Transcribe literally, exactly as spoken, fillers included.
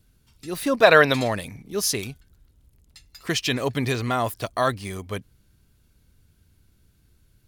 You'll feel better in the morning. You'll see. Christian opened his mouth to argue, but